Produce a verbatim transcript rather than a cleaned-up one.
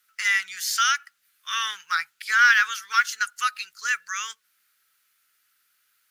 And you suck? Oh my god, I was watching the fucking clip, bro.